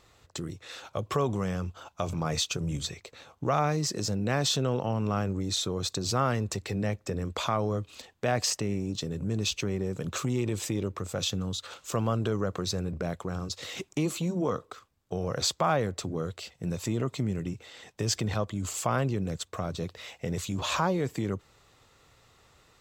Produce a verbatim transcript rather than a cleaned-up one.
a program of Maestro Music. Rise is a national online resource designed to connect and empower backstage and administrative and creative theater professionals from underrepresented backgrounds. If you work or aspire to work in the theater community, this can help you find your next project. And if you hire theater